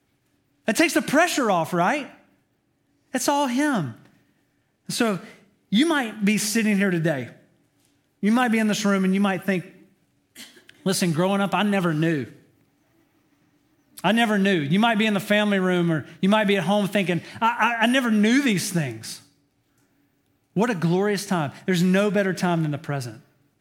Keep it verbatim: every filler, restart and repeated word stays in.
It takes the pressure off, right? It's all him. So you might be sitting here today. You might be in this room and you might think, listen, growing up, I never knew. I never knew. You might be in the family room or you might be at home thinking, I, I, I never knew these things. What a glorious time. There's no better time than the present.